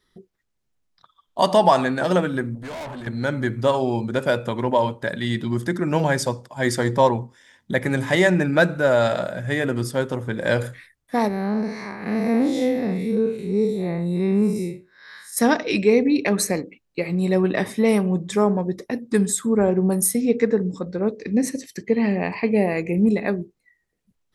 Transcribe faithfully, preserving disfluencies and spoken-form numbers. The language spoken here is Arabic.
اه طبعا، لان اغلب اللي بيقعوا في الادمان بيبداوا بدافع التجربه او التقليد، وبيفتكروا انهم هيسيط- هيسيطروا، لكن الحقيقه ان الماده هي اللي بتسيطر في الاخر. فعلا. سواء إيجابي أو سلبي، يعني لو الأفلام والدراما بتقدم صورة رومانسية كده المخدرات، الناس هتفتكرها حاجة جميلة قوي.